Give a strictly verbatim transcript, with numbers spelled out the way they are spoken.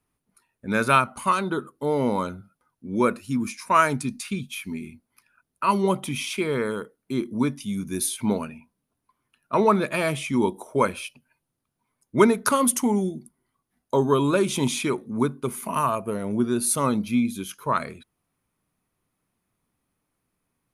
And as I pondered on what he was trying to teach me, I want to share it with you this morning. I wanted to ask you a question. When it comes to a relationship with the Father and with his Son, Jesus Christ,